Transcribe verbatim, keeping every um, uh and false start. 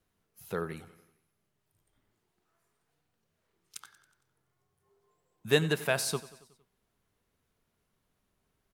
thirty. Then the festival